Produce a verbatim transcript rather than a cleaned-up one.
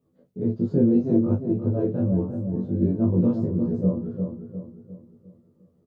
えっと、そういえば以前買っていただいたのはですね、それでなんか出してくれてさ、